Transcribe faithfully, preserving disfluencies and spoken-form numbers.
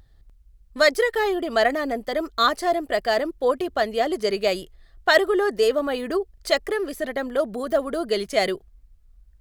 వజ్రకాయుడి మరణానంతరం ఆచారం ప్రకారం పోటీ పంద్యాలు జరిగాయి. పరుగులో దేవమయుడూ, చక్రం విసరటంలో భూధవుడూ గెలిచారు.